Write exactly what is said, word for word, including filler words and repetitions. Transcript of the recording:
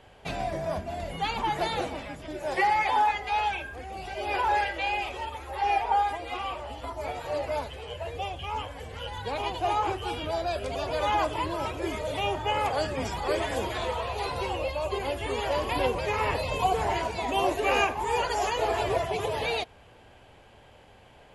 Say her name. Say her name. Say her name. Say her name. Y'all can take pictures and all that, but y'all gotta go to the room, please. Thank you. Thank you. Thank you. Thank you. Move back. Move back.